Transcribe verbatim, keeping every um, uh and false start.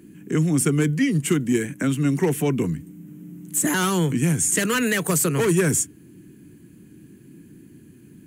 ehun se medi ntwo de enso me nkrofo do me sao yes se no na ekoso no oh yes